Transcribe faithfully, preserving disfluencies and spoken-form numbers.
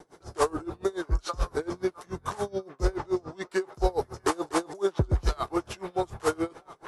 thirty minutes. And if you cool, baby, we can fuck every Wednesday. But you must pay us